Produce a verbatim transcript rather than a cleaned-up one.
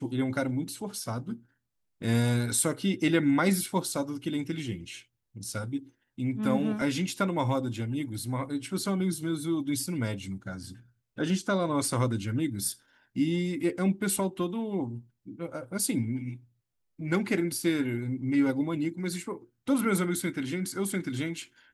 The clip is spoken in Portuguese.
Tipo, ele é um cara muito esforçado, é, só que ele é mais esforçado do que ele é inteligente, sabe? Então, a Uhum. gente tá numa roda de amigos, uma- tipo, são amigos meus do, do ensino médio, no caso. A gente tá lá na nossa roda de amigos e é um pessoal todo, assim, não querendo ser meio egomaníaco, mas tipo, todos os meus amigos são inteligentes, eu sou inteligente,